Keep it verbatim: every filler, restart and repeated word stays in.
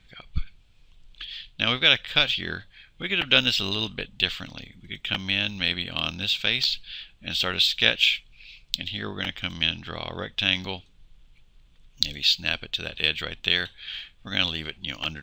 up. Now we've got a cut here. We could have done this a little bit differently. We could come in maybe on this face and start a sketch. And here we're going to come in, draw a rectangle, maybe snap it to that edge right there. We're going to leave it, you know, under